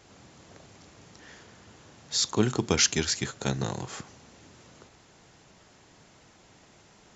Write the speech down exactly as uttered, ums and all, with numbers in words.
сколько башкирских каналов